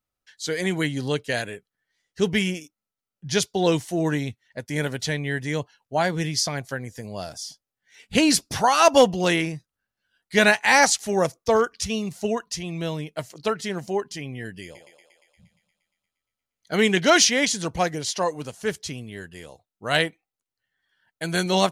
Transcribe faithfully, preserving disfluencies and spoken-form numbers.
So any way you look at it, he'll be just below forty at the end of a ten-year deal. Why would he sign for anything less? He's probably going to ask for a thirteen, fourteen million, a thirteen or fourteen year deal. I mean, negotiations are probably going to start with a fifteen year deal, right? And then they'll have